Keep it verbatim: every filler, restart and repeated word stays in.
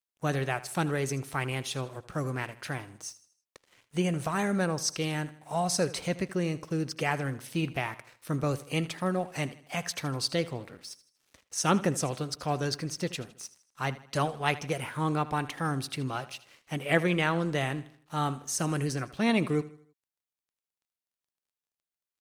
whether that's fundraising, financial, or programmatic trends. The environmental scan also typically includes gathering feedback from both internal and external stakeholders. Some consultants call those constituents. I don't like to get hung up on terms too much, and every now and then, um, someone who's in a planning group